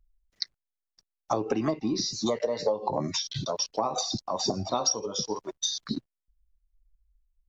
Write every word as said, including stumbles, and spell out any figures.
Al primer pis hi ha tres balcons, dels quals el central sobresurt més.